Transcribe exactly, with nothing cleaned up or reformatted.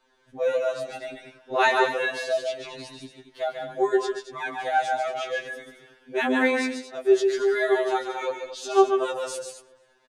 Well, as many live events such as the Captain Ward's broadcast memories of his career. We'll talk about some of the